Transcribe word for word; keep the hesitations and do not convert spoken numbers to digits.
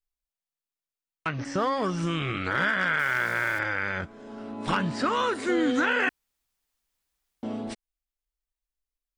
Franzosen, äh, Franzosen, äh.